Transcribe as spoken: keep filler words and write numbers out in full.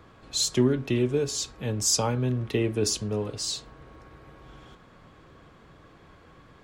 Stuart Davis and Simon Davis Millis.